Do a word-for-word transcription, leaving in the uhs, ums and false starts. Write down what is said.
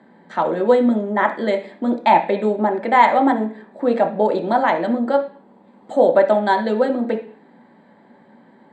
เขาเลยเว้ยมึงนัดเลยมึงแอบไปดูมันก็ได้ว่ามันคุยกับโบอีกเมื่อไหร่แล้วมึงก็โผล่ไปตรงนั้นเลยเว้ยมึงไป